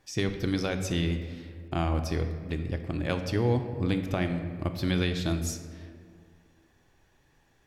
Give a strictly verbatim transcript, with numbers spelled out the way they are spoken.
всі оптимізації, а, оці от, блін, як вони, ел ті о, Link Time Optimizations,